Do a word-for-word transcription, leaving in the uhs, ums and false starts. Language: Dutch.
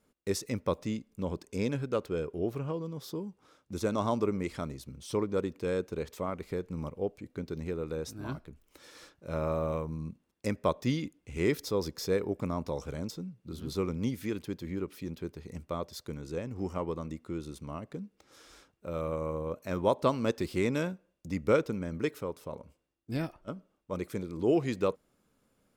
Is empathie nog het enige dat wij overhouden of zo? Er zijn nog andere mechanismen. Solidariteit, rechtvaardigheid, noem maar op. Je kunt een hele lijst ja. maken. Um, empathie heeft, zoals ik zei, ook een aantal grenzen. Dus we zullen niet vierentwintig uur op vierentwintig empathisch kunnen zijn. Hoe gaan we dan die keuzes maken? Uh, en wat dan met degenen die buiten mijn blikveld vallen? Ja. Huh? Want ik vind het logisch dat